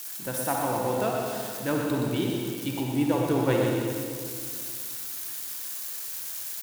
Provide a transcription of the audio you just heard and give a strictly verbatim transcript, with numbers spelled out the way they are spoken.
Destapa la bota, beu-te un vi i convida el teu veí.